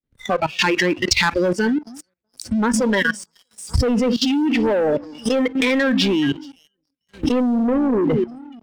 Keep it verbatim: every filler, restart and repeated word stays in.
carbohydrate metabolism. Muscle mass plays a huge role in energy, in mood,